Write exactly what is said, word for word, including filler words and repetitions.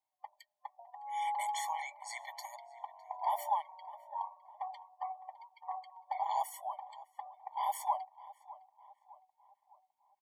Entschuldigen Sie bitte. Afwan. Afwan. Afwan.